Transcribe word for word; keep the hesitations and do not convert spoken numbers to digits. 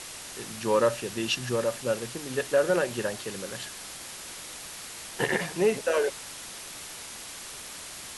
coğrafya, değişik coğrafyalardaki milletlerden giren kelimeler. Ne iddia